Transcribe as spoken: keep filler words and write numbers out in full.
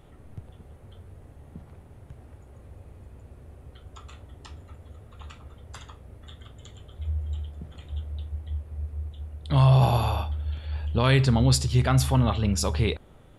Oh, Leute, man musste hier ganz vorne nach links. Okay.